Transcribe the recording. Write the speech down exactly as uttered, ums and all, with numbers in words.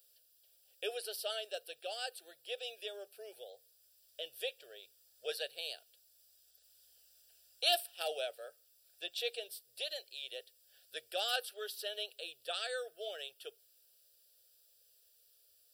It was a sign that the gods were giving their approval and victory was at hand. If, however, the chickens didn't eat it, the gods were sending a dire warning to